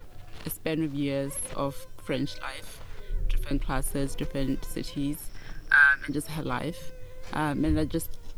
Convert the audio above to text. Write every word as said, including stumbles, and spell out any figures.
a span of years of French life, different classes, different cities, um, and just her life. Um, and I just